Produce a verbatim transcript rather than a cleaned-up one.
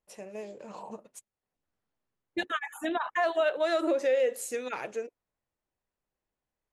前类的话，骑马骑马，哎，我我有同学也骑马，真的